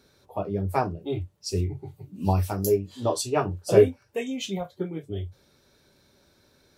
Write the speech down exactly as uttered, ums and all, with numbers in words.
quite a young family. Yeah. See, my family not so young. So they, they usually have to come with me.